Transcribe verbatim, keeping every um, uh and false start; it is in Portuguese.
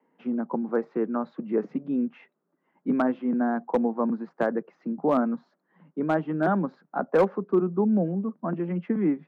Imagina como vai ser nosso dia seguinte. Imagina como vamos estar daqui cinco anos. Imaginamos até o futuro do mundo onde a gente vive.